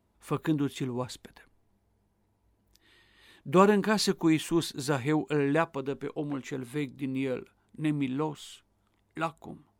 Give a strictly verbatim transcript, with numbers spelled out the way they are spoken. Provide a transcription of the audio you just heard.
făcându-ți-l oaspete. Doar în casă cu Iisus, Zaheu îl leapădă pe omul cel vechi din el, nemilos, lacom,